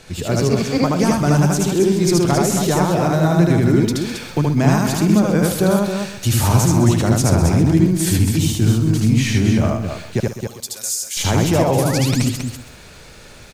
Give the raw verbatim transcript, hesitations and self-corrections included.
Also man, ja, man hat sich irgendwie so dreißig Jahre aneinander gewöhnt und merkt immer öfter, die Phasen, wo ich ganz alleine bin, finde ich irgendwie schöner. Ja, ja, das scheint ja offensichtlich